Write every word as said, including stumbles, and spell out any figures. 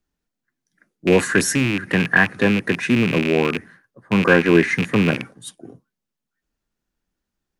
Wolf received an Academic Achievement Award upon graduation from medical school.